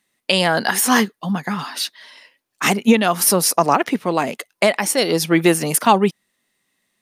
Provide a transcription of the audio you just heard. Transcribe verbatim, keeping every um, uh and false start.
And I was like, "Oh my gosh." I d you know, so s a lot of people are like and I said it's revisiting, it's called re